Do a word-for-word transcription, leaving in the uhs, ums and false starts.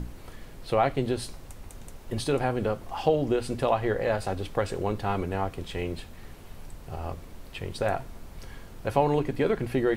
So I can just, instead of having to hold this until I hear S, I just press it one time and now I can change, uh, change that. If I want to look at the other configuration,